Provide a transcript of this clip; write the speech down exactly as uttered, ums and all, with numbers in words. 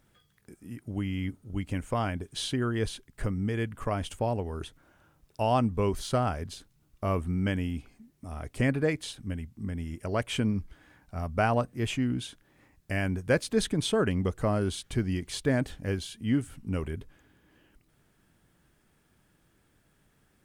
we we can find serious, committed Christ followers on both sides of many uh, candidates, many many election uh, ballot issues, and that's disconcerting because to the extent, as you've noted,